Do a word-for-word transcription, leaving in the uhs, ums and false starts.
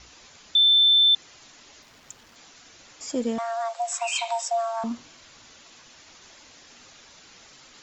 сериал Алиса селезнева.